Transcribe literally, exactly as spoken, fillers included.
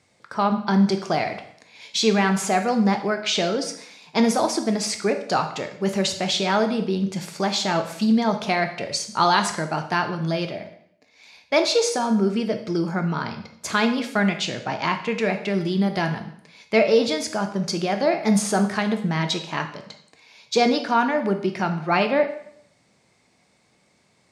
come undeclared. She ran several network shows and has also been a script doctor, with her speciality being to flesh out female characters. I'll ask her about that one later. Then she saw a movie that blew her mind, Tiny Furniture by actor-director Lena Dunham. Their agents got them together and some kind of magic happened. Jenny Connor would become writer